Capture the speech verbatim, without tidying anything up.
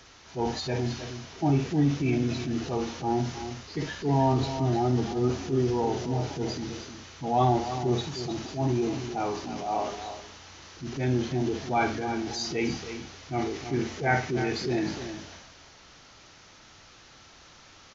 Vote seven, twenty-three P M Eastern Coast Time. Six storms on the three rolls not facing allowance versus some twenty-eight thousand dollars. Contenders number five down the state. Number two, factor this in.